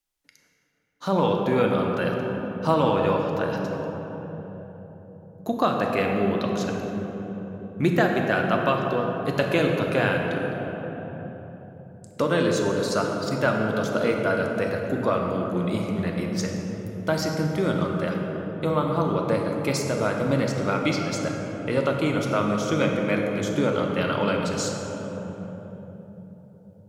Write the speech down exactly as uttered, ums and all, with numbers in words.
Haloo työnantajat, haloo johtajat. Kuka tekee muutokset? Mitä pitää tapahtua, että kelkka kääntyy? Todellisuudessa sitä muutosta ei taida tehdä kukaan muu kuin ihminen itse, tai sitten työnantaja, jolla on halua tehdä kestävää ja menestyvää bisnestä ja jota kiinnostaa myös syvempi merkitys työnantajana olemisessa.